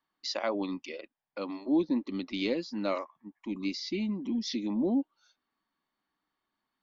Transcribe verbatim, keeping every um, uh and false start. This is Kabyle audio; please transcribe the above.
Isɛa wungal: ammud n tmedyazt neɣ n tullisin d usegmu,